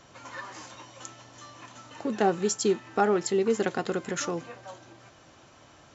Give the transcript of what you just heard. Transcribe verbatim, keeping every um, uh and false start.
куда ввести пароль телевизора который пришел